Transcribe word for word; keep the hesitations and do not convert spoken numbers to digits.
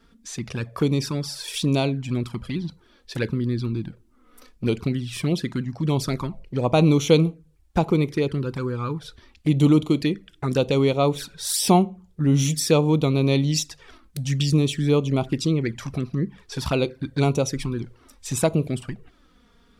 c'est que la connaissance finale d'une entreprise, c'est la combinaison des deux. Notre conviction, c'est que du coup, dans cinq ans, il n'y aura pas de Notion pas connecté à ton data warehouse, et de l'autre côté, un data warehouse sans le jus de cerveau d'un analyste, du business user, du marketing, avec tout le contenu, ce sera l'intersection des deux. C'est ça qu'on construit.